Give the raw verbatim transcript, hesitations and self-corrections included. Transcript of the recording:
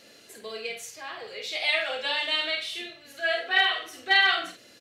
Yet stylish aerodynamic shoes that bounce, bounce.